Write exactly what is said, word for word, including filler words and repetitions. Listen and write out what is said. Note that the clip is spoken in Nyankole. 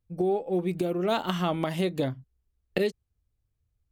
go obigarura aha mahega.